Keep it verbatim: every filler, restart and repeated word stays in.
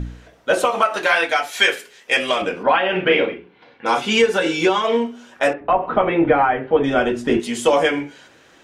Let's talk about the guy that got fifth in London, Ryan Bailey. Now, he is a young and upcoming guy for the United States. You saw him